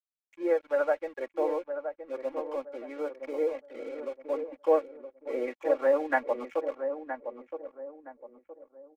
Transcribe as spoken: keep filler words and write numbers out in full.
sí es verdad que entre todos, verdad que lo que hemos conseguido es que eh, los políticos eh, se reúnan con nosotros, reúnan con nosotros, reúnan con nosotros, reúnan.